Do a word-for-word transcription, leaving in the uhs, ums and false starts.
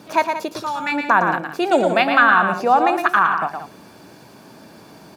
แค่ที่ท่อแม่งตันอะที่หนูแม่งมามึงคิดว่าแม่งสะอาดหรอ